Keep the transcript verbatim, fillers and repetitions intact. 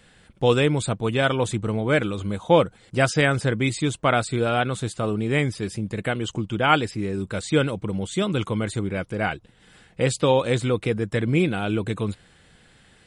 Podemos apoyarlos y promoverlos mejor, ya sean servicios para ciudadanos estadounidenses, intercambios culturales y de educación o promoción del comercio bilateral. Esto es lo que determina lo que